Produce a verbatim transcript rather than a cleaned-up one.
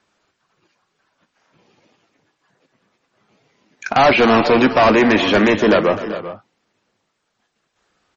Ah, j'en ai entendu parler, mais j'ai jamais été là-bas.